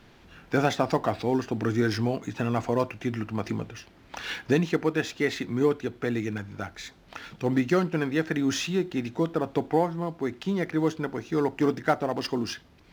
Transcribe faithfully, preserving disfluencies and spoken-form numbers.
Δεν θα σταθώ καθόλου στον προσδιορισμό ή στην αναφορά του τίτλου του μαθήματος. Δεν είχε ποτέ σχέση με ό,τι επέλεγε να διδάξει. Τον Μπικιόνι τον ενδιαφέρει η ουσία και ειδικότερα το πρόβλημα που εκείνη ακριβώς την εποχή ολοκληρωτικά τον απασχολούσε.